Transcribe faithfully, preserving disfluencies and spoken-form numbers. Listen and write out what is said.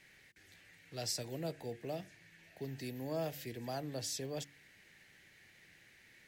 La segona cobla continua afirmant les seves